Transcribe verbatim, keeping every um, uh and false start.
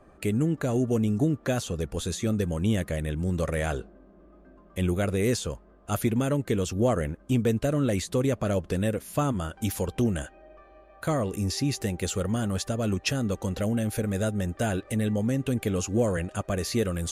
que nunca hubo ningún caso de posesión demoníaca en el mundo real. En lugar de eso, afirmaron que los Warren inventaron la historia para obtener fama y fortuna. Carl insiste en que su hermano estaba luchando contra una enfermedad mental en el momento en que los Warren aparecieron en